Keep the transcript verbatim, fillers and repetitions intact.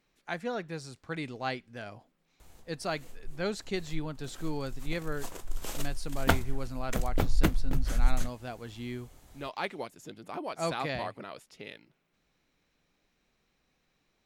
I feel like this is pretty light, though. It's like those kids you went to school with. You ever met somebody who wasn't allowed to watch The Simpsons? And I don't know if that was you. No, I could watch The Simpsons. I watched okay. South Park when I was ten.